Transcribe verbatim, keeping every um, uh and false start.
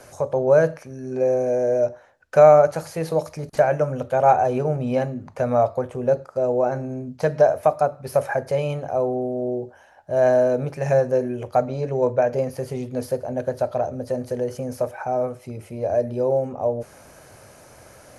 خطوات ل- كتخصيص وقت لتعلم القراءة يوميا كما قلت لك، وأن تبدأ فقط بصفحتين أو آه، مثل هذا القبيل، وبعدين ستجد نفسك أنك تقرأ مثلا ثلاثين صفحة في في اليوم أو